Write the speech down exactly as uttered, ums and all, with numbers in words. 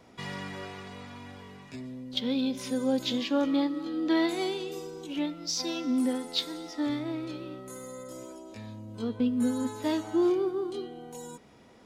这一次我执着面对人性的沉醉，我并不在乎